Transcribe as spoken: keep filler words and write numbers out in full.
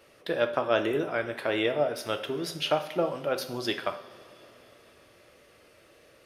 Er parallel eine Karriere als Naturwissenschaftler und als Musiker.